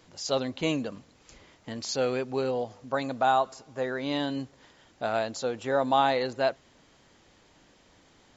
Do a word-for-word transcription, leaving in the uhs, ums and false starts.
the southern kingdom. And so it will bring about their end. Uh, and so Jeremiah is that